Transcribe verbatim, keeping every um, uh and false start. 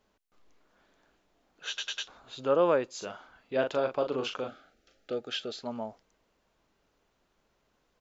Здорово, Яйца. Я твоя подружка. Только что сломал.